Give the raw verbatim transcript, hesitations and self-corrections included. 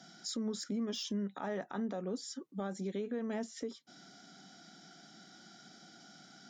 Zum muslimischen Al-Andalus war sie regelmäßig